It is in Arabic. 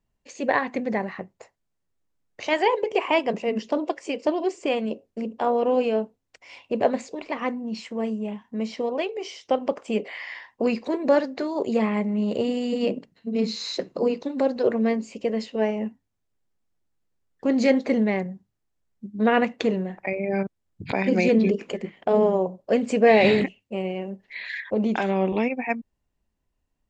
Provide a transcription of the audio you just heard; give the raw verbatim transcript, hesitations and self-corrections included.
نفسي بقى اعتمد على حد. مش عايزاه يعمل لي حاجه، مش مش طالبه كتير، طالبه بس يعني يبقى ورايا، يبقى مسؤول عني شويه، مش والله مش طالبه كتير. ويكون برضو يعني ايه، مش ويكون برضو رومانسي كده شويه، يكون جنتلمان بمعنى الكلمه. ايوه، في فاهماكي. جنتل كده. اه، وانتي بقى ايه يعني؟ قوليلي. انا والله بحب